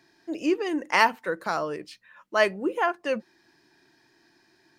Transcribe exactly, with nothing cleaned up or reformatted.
Even after college, like, we have to